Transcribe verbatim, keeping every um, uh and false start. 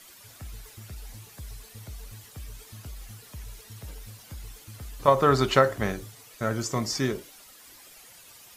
Thought there was a checkmate. I just don't see it.